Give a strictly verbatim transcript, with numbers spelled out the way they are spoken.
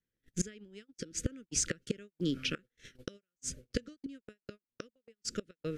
zajmującym stanowiska kierownicze oraz tygodniowego obowiązkowego